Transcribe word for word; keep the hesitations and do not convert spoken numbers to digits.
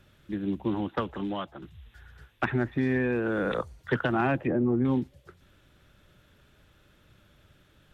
لازم يكون هو صوت المواطن. احنا في في قناعاتي انه اليوم